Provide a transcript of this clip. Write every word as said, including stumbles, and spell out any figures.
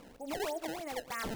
กูไม่รู้กูไม่มีนาฬิกา